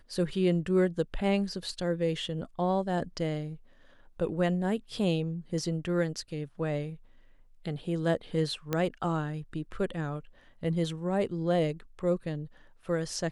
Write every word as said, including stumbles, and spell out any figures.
So he endured the pangs of starvation all that day, but when night came, his endurance gave way, and he let his right eye be put out, and his right leg broken for a second